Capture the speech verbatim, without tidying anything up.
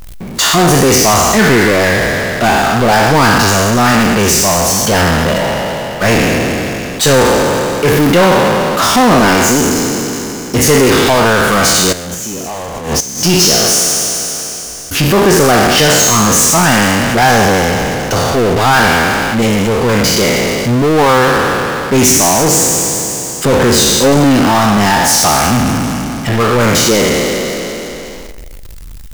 tons of baseballs everywhere, but what I want is a line of baseballs down there, right? So if we don't colonize it, it's going to be harder for us to be able to see all of those details. If you focus the light just on the spine rather than the whole body, then we're going to get more baseballs focused only on that spine, and we're going to get